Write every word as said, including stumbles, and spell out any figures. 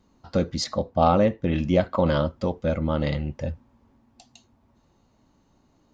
Atto episcopale per il diaconato permanente